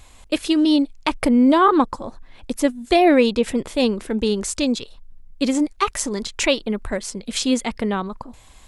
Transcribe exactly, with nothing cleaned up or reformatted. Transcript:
If you mean economical, it's a very different thing from being stingy. It is an excellent trait in a person if she is economical.